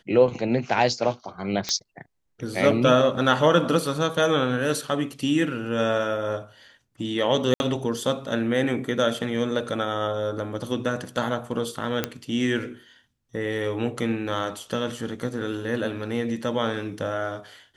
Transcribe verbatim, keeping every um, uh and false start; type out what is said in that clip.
اللي هو كان انت عايز ترفه عن نفسك يعني. بالظبط. فاهمني؟ انا حوار الدراسة ده فعلا انا ليا اصحابي كتير آه، بيقعدوا ياخدوا كورسات الماني وكده عشان يقول لك انا لما تاخد ده هتفتح لك فرص عمل كتير. آه، وممكن تشتغل في الشركات اللي هي الألمانية دي. طبعا انت